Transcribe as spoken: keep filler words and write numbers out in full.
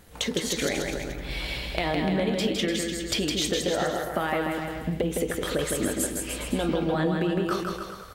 to the string. And many teachers teach that there are five basic placements. Number one being